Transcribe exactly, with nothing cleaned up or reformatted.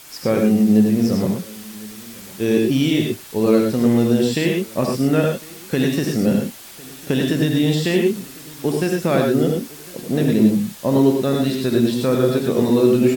Skyline'i dinlediğin zaman e, iyi olarak tanımladığın şey aslında kalitesi mi? Kalite dediğin şey o ses kaydını ne bileyim analogdan dijitale, dijitalden tekrar analoğa dönüş